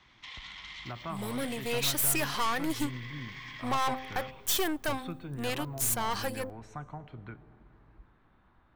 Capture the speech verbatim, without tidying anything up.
मम निवेशस्य हानिः माम् अत्यन्तं निरुत्साहयत्.